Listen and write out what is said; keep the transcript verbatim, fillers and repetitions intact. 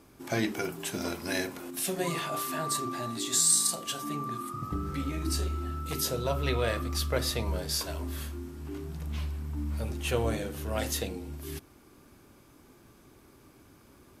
paper to the nib. For me, a fountain pen is just such a thing of beauty. It's a lovely way of expressing myself and the joy of writing